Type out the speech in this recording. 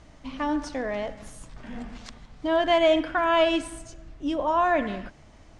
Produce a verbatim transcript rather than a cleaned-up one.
Encounter it. Know that in Christ you are a new creation.